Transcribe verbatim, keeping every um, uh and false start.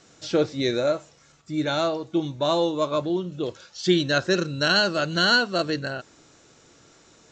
sociedad, tirado, tumbado, vagabundo, sin hacer nada, nada de nada.